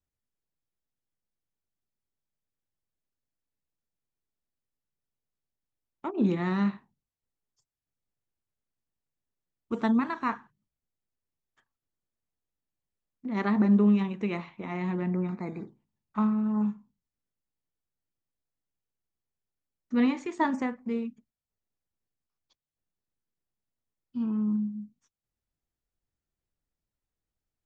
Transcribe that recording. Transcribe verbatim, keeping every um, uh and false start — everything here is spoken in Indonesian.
Oh iya, hutan mana Kak? Daerah Bandung yang itu ya, ya daerah Bandung yang tadi. Oh, sebenarnya sih sunset di, hmm,